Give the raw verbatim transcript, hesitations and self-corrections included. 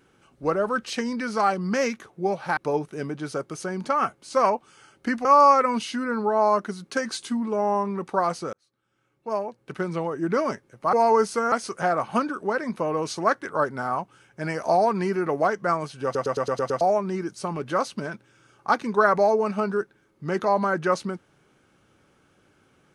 Whatever changes I make will have both images at the same time. So people, oh, I don't shoot in RAW because it takes too long to process. Well, depends on what you're doing. If I always say I had one hundred wedding photos selected right now, and they all needed a white balance adjustment, all needed some adjustment, I can grab all one hundred, make all my adjustments,